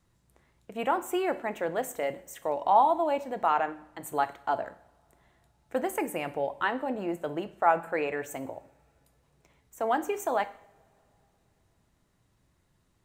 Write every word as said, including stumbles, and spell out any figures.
If you don't see your printer listed, scroll all the way to the bottom and select Other. For this example, I'm going to use the Leapfrog Creator Single. So once you select